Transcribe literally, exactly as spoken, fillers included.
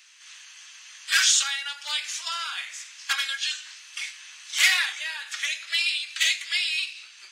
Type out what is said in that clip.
They're signing up like flies. I mean, they're just, yeah, yeah, pick me, pick me.